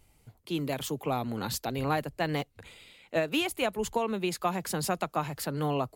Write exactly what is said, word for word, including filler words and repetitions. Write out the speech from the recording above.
Kinder-suklaamunasta, niin laita tänne viestiä plus kolme viisi kahdeksan, sata kahdeksan, nolla